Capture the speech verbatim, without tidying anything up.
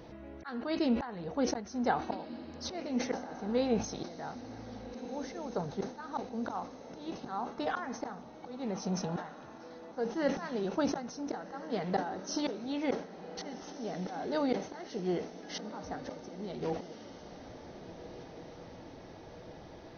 按规定办理汇算清缴后，确定是小型微利企业的，除税务总局三号公告第一条第二项规定的情形外，可自办理汇算清缴当年的七月一日至次年的六月三十日申报享受减免优惠。